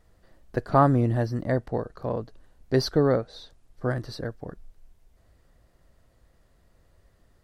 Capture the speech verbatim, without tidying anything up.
The commune has an airport called Biscarrosse Parentis Airport.